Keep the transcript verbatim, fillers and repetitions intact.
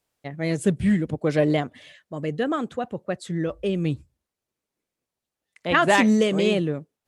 Je ne sais plus là, pourquoi je l'aime. Bon, ben demande-toi pourquoi tu l'as aimé. Quand exact, tu l'aimais, oui. là,